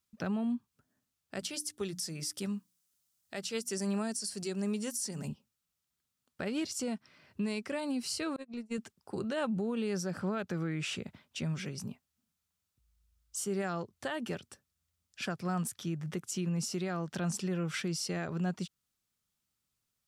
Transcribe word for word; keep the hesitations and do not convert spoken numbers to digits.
домом, а часть — полицейским, а часть занимается судебной медициной. Поверьте, на экране все выглядит куда более захватывающе, чем в жизни. Сериал «Таггерт», шотландский детективный сериал, транслировавшийся в